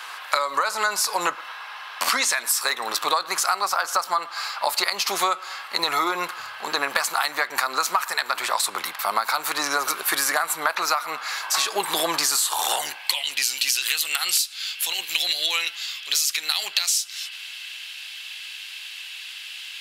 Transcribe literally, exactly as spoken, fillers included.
ähm, Resonance und eine Presence-Regelung. Das bedeutet nichts anderes, als dass man auf die Endstufe in den Höhen und in den Bässen einwirken kann. Das macht den Amp natürlich auch so beliebt, weil man kann für diese, für diese ganzen Metal-Sachen sich untenrum dieses Rong-Gong, diese, diese Resonanz von untenrum holen. Und das ist genau das,